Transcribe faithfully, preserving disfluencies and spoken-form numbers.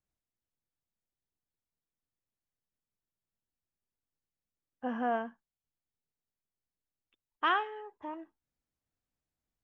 Aham. Ah, tá.